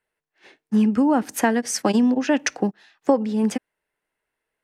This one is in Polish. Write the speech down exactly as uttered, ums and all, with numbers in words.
Nie była wcale w swoim łóżeczku, w objęciach